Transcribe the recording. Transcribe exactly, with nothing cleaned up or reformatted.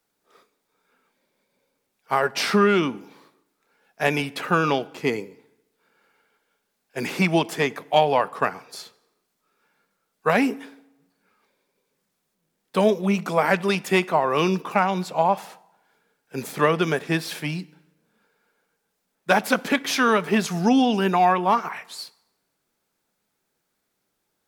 our true and eternal King. And he will take all our crowns. Right? Don't we gladly take our own crowns off and throw them at his feet? That's a picture of his rule in our lives.